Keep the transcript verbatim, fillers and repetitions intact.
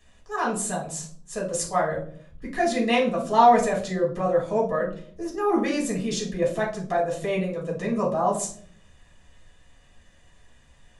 "Nonsense," said the squire. "Because you named the flowers after your brother Hobart is no reason he should be affected by the fading of the dingle bells."